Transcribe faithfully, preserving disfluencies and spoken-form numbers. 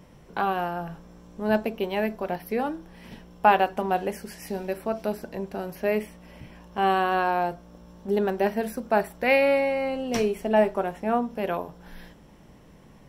a una pequeña decoración para tomarle su sesión de fotos. Entonces uh, le mandé a hacer su pastel, le hice la decoración, pero